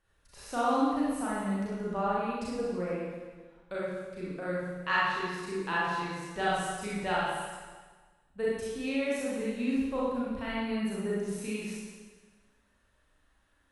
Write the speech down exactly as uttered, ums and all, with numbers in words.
Solemn consignment of the body to the grave, earth to earth, ashes to ashes, dust to dust. The tears of the youthful companions of the deceased